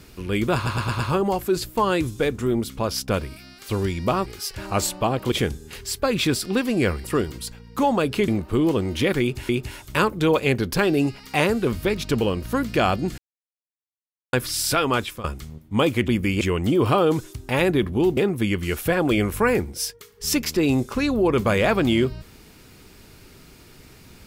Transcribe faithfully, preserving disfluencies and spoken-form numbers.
Lever home offers five bedrooms plus study, three baths, a sparkling kitchen, spacious living area, rooms, gourmet kitchen, pool and jetty, outdoor entertaining, and a vegetable and fruit garden. Life so much fun. Make it be the your new home, and it will be the envy of your family and friends. sixteen Clearwater Bay Avenue,